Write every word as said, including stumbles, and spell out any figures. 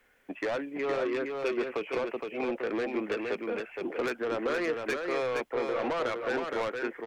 inițial este desfășurată prin intermediul de S P. Înțelegerea mea este că programarea pentru acest